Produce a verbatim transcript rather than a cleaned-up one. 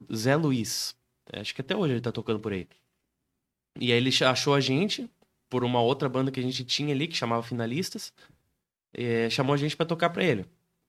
Zé Luiz. Acho que até hoje ele tá tocando por aí. E aí ele achou a gente por uma outra banda que a gente tinha ali, que chamava Finalistas. É, chamou a gente pra tocar pra ele.